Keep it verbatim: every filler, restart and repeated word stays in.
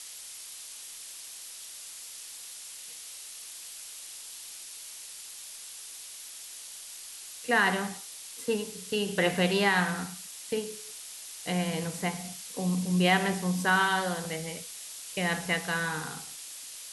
Claro, sí, sí, prefería, sí, eh, no sé, un, un viernes, un sábado, en vez de quedarse acá